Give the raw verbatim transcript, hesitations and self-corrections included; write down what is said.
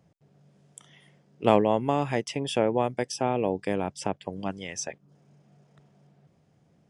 流浪貓喺清水灣碧沙路嘅垃圾桶搵野食